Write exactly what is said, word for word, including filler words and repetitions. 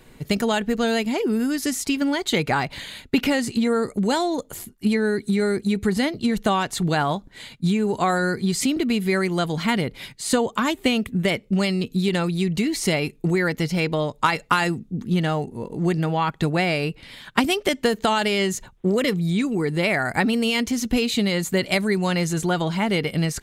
I think a lot of people are like, hey, who's this Stephen Lecce guy? Because you're well, you're you're you present your thoughts well. You are you seem to be very level-headed. So I think that when, you know, you do say we're at the table, I, I you know, wouldn't have walked away. I think that the thought is, what if you were there? I mean, the anticipation is that everyone is as level-headed and as